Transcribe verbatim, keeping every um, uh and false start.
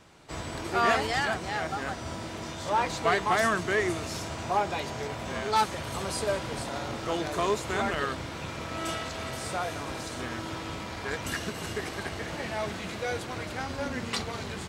Oh, yeah, yeah, yeah. yeah, yeah. Well, actually, By Byron Bay was... Byron Bay's beautiful. Yeah. Loved it. I'm a surfer, so... Gold okay. Coast then, or...? So nice. Yeah. Okay. Now, did you guys want to come down, or do you want to just...